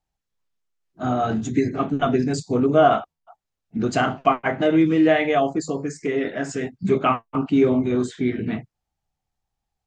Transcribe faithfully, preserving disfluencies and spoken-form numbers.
अ, जो कि अपना बिजनेस खोलूंगा। दो चार पार्टनर भी मिल जाएंगे ऑफिस ऑफिस के, ऐसे जो काम किए होंगे उस फील्ड में।